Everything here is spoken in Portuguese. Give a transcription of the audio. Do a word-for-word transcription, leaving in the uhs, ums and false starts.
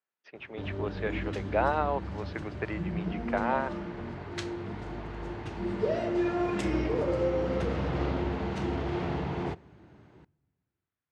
recentemente que você achou legal, que você gostaria de me indicar?